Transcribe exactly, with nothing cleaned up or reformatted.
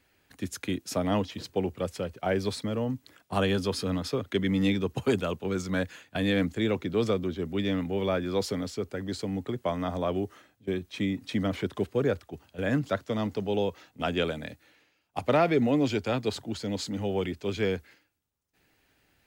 prakticky sa naučiť spolupracovať aj so Smerom, ale je zo es en es. Keby mi niekto povedal, povedzme, ja neviem, tri roky dozadu, že budem vo vláde z es en es, tak by som mu klipal na hlavu, že či, či má všetko v poriadku. Len takto nám to bolo nadelené. A práve možno, že táto skúsenosť mi hovorí to, že